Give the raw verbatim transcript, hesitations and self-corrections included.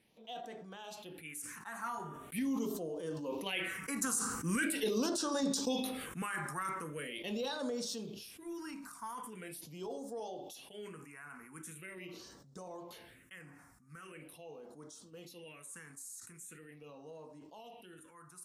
epic masterpiece at how beautiful it looked. Like, it just, lit- it literally took my breath away. And the animation truly complements the overall tone of the anime, which is very dark and melancholic, which makes a lot of sense considering that a lot of the authors are just